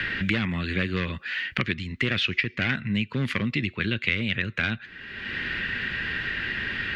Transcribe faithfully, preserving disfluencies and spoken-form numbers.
abbiamo a livello proprio di intera società nei confronti di quella che è in realtà